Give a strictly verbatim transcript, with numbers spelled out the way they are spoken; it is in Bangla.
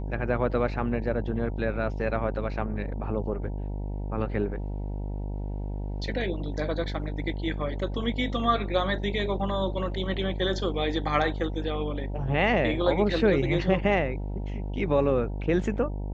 দেখা যাক হয়তো বা সামনের যারা জুনিয়র প্লেয়াররা আছে এরা হয়তো বা সামনে ভালো করবে, ভালো খেলবে। সেটাই বন্ধু, দেখা যাক সামনের দিকে কি হয়। তা তুমি কি তোমার গ্রামের দিকে কখনো কোনো টিমে টিমে খেলেছো, বা এই যে ভাড়ায় খেলতে যাওয়া বলে হ্যাঁ এইগুলা কি খেলতে অবশ্যই খেলতে গেছো? হ্যাঁ, কি বলো, খেলছি তো।